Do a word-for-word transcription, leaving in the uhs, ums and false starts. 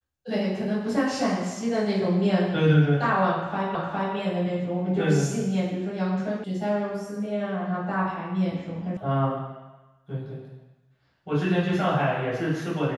对，可能不像陕西的那种面，对对对大碗宽宽面的那种，我们就是对对细面，比如说阳春雪菜肉丝面啊，然后大排面这种。啊，对对对，我之前去上海也是吃过那。